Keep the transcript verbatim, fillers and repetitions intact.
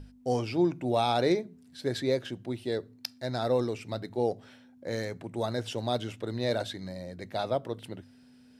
Ο Ζουλ του Άρη, στη θέση έξι που είχε ένα ρόλο σημαντικό ε, που του ανέθεσε ο Μάτζιος Πρεμιέρας, είναι δεκάδα, πρώτη συμμετοχή.